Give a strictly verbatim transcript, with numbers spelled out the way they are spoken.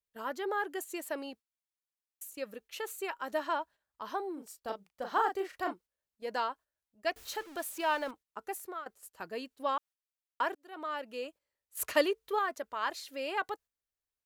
राजमार्गस्य समीपस्य वृक्षस्य अधः अहं स्तब्धः अतिष्ठम्, यदा गच्छत् बस्यानम् अकस्मात् स्थगयित्वा आर्द्रमार्गे स्खलित्वा च पार्श्वे अपतत्।